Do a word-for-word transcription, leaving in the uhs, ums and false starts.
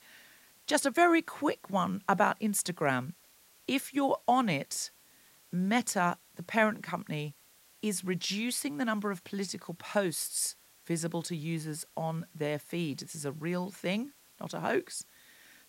Just a very quick one about Instagram. If you're on it, Meta, the parent company, is reducing the number of political posts visible to users on their feed. This is a real thing, not a hoax.